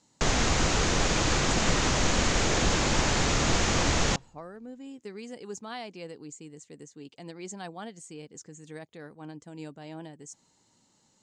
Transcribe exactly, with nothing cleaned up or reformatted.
Horror movie. The reason it was my idea that we see this for this week, and the reason I wanted to see it is because the director Juan Antonio Bayona, this